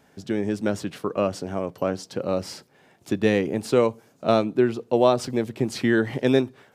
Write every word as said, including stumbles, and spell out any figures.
is doing his message for us and how it applies to us today. And so um, there's a lot of significance here. And then